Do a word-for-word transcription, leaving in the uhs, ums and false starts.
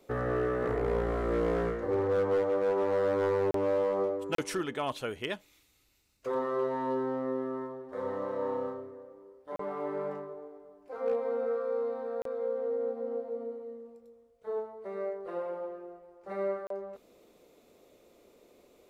No true legato here.